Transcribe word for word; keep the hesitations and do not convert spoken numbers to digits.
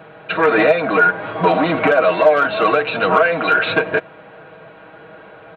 For the angler, but we've got a large selection of wranglers.